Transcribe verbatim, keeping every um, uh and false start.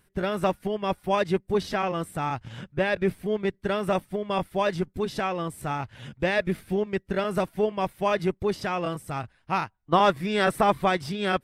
transa, fuma, fode, puxa, lançar. Bebe, fume, transa, fuma, fode, puxa, lançar. Bebe, fume, transa, fuma, fode, puxa, lançar. Ah, novinha, safadinha,